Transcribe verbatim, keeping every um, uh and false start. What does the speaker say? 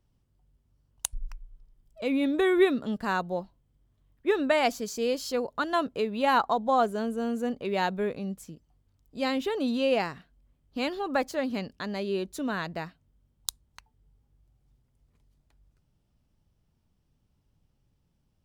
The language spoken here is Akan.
Ewimber wim nkaabɔ. Wim bɛyɛ hyehyeehyew ɔnam ewia a ɔbɔɔ dzendzendzen ewiaber nti. Yɛannhwɛ no yie a, hɛn ho bɛkyer hɛn ana yeetum ada.